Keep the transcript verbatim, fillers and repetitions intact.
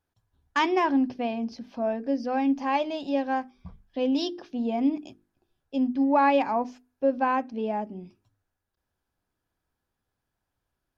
Anderen Quellen zufolge sollen Teile ihrer Reliquien in Douai aufbewahrt werden.